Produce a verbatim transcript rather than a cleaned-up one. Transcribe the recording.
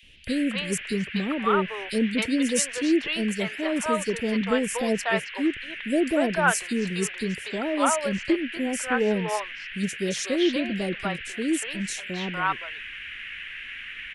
paved with pink marble, and between the street and the halls of the on both sides of it were gardens filled with pink flowers and pink grass lawns, which were shaded by pink trees and shrubbery.